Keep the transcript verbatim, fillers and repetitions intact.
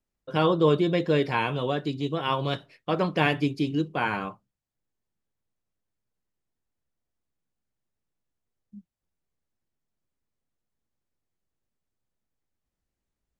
เขาโดยที่ไม่เคยถามหรอกว่าจริงๆก็เอามาเขาต้องการจริงๆหรือเปล่า